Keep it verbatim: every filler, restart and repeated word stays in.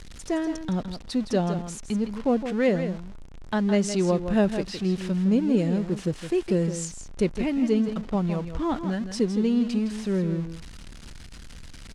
Stand up to dance in a quadrille, unless you are perfectly familiar with the figures, depending upon your partner to lead you through.